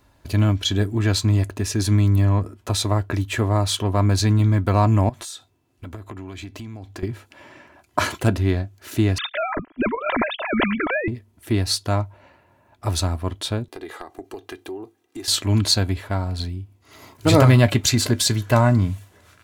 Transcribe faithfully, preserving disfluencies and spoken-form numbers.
Jenom přijde úžasný, jak ty jsi zmínil ta svá klíčová slova, mezi nimi byla noc, nebo jako důležitý motiv, a tady je fiesta, fiesta a v závorce, tedy chápu podtitul, i slunce vychází. Že tam je nějaký příslib svítání.